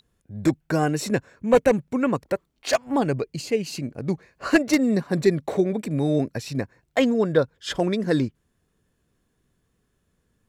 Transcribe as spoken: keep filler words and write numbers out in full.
ꯗꯨꯀꯥꯟ ꯑꯁꯤꯅ ꯃꯇꯝ ꯄꯨꯝꯅꯃꯛꯇ ꯆꯞ ꯃꯥꯟꯅꯕ ꯏꯁꯩꯁꯤꯡ ꯑꯗꯨ ꯍꯟꯖꯤꯟ ꯍꯟꯖꯤꯟ ꯈꯣꯡꯕꯒꯤ ꯃꯋꯣꯡ ꯑꯁꯤꯅ ꯑꯩꯉꯣꯟꯗ ꯁꯥꯎꯅꯤꯡꯍꯜꯂꯤ꯫